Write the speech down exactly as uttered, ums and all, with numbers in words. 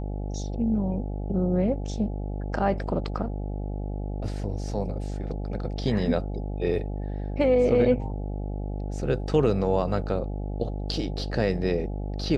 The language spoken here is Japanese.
木の上木、高いところとか。あ、そう、そうなんですよ。なんか木になってて、それへえ、を、それ取るのはなんか、大きい機械で木